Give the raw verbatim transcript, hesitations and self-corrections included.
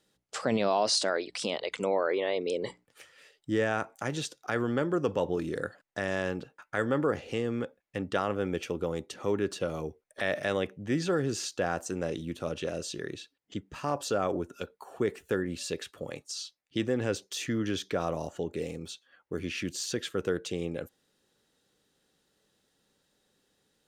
perennial all-star you can't ignore, you know what I mean? Yeah, I just, I remember the bubble year, and I remember him and Donovan Mitchell going toe-to-toe, and, and like, these are his stats in that Utah Jazz series. He pops out with a quick thirty-six points. He then has two just god-awful games where he shoots six for thirteen and